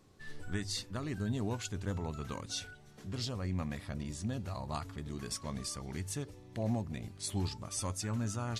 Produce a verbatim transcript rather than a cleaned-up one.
već da li je do nje uopšte trebalo da dođe. Država ima mehanizme da ovakve ljude skloni sa ulice, pomogne im služba socijalne zaštite,